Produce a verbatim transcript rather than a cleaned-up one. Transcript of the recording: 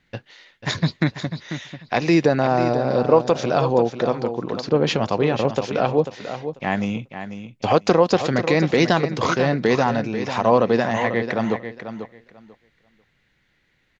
قال لي ده انا الراوتر في القهوه والكلام ده كله. قلت له يا باشا ما طبيعي الراوتر في القهوه، يعني تحط الراوتر في مكان بعيد عن الدخان، بعيد عن الحراره، بعيد عن اي حاجه الكلام ده.